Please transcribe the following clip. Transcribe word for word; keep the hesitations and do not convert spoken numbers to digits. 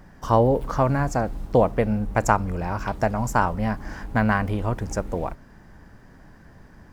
เขาเขาน่าจะตรวจเป็นประจำอยู่แล้วครับแต่น้องสาวเนี่ยนานๆทีเขาถึงจะตรวจ